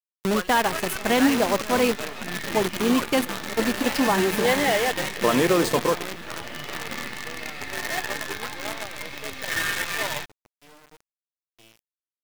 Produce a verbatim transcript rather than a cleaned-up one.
komentara se spremni da otvore poliklinike od očuvanja zdravlja. Planirali smo protiv.